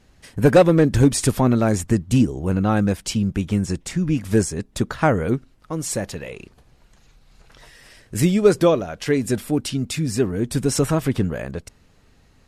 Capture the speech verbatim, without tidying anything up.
The government hopes to finalize the deal when an I M F team begins a two-week visit to Cairo on Saturday. The U S dollar trades at fourteen twenty to the South African rand.